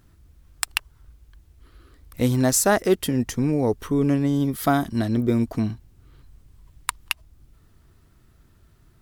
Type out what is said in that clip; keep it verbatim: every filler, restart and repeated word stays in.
Ɛnhinasa etuntum wɔ pon no ne nyimfa na ne benkum.